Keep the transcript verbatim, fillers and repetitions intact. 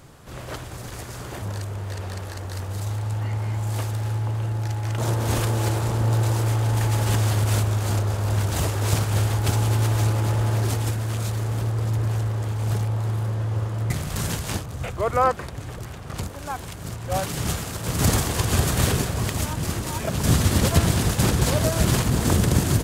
Good luck. Good luck. Done.